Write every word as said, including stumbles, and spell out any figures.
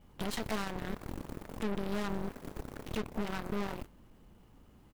ราชการนะดูหรือยังเก็บเวลาด้วย